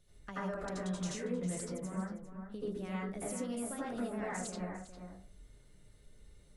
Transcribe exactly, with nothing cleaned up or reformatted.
I hope I don't intrude, Miss Dinsmore, he began, assuming a slightly embarrassed air.